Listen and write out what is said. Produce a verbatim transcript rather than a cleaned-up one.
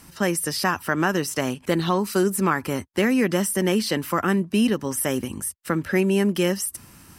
place to shop for Mother's Day than Whole Foods Market. They're your destination for unbeatable savings, from premium gifts